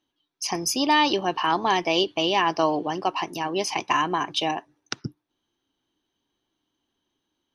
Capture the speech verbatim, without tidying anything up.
陳師奶要去跑馬地比亞道搵個朋友一齊打麻雀